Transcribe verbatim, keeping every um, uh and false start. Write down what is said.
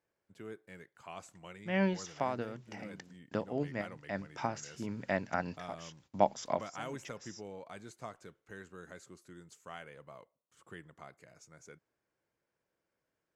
to it, and it costs money. Mary's father thanked the old man and passed him an untouched um, box of But sandwiches. I always tell people, I just talked to Perrysburg High School students Friday about creating a podcast, and I said,